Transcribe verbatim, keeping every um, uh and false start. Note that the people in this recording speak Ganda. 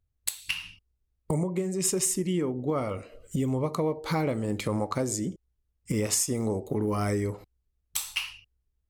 Omugenzi Cecilia Ogwal ye mubaka wa paalamenti omukazi eyasinga okulwayo.